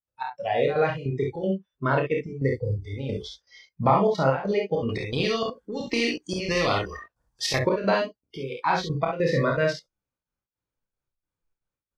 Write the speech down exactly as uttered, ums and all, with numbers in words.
atraer a la gente con marketing de contenidos. Vamos a darle contenido útil y de valor. ¿Se acuerdan que hace un par de semanas